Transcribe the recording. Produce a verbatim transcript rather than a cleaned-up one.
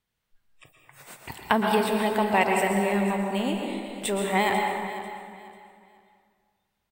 अब ये जो है कंपैरिजन में हम अपने जो है